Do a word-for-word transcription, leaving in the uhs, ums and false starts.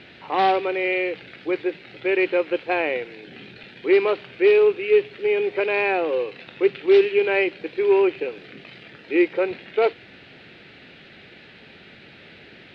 harmony with the spirit of the times. We must build the Isthmian Canal, which will unite the two oceans. The construction